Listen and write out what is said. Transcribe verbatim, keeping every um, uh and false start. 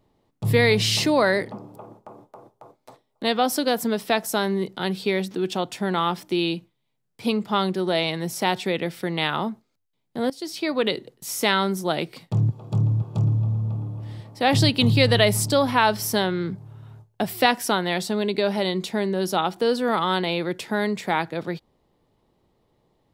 very short. And I've also got some effects on, on here, which I'll turn off the ping pong delay and the saturator for now. And let's just hear what it sounds like. So actually you can hear that I still have some effects on there, so I'm going to go ahead and turn those off. Those are on a return track over here.